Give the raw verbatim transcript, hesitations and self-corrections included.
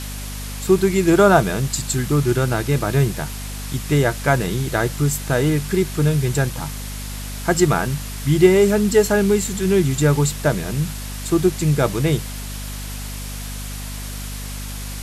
소득이 늘어나면 지출도 늘어나게 마련이다. 이때 약간의 라이프 스타일 크리프는 괜찮다. 하지만 미래의 현재 삶의 수준을 유지하고 싶다면 소득 증가분의